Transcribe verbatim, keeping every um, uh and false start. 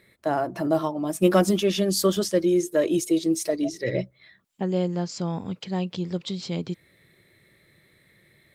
ta tanda hawmas ngi concentration social studies the East Asian studies re ale la so kra gi lobjin she di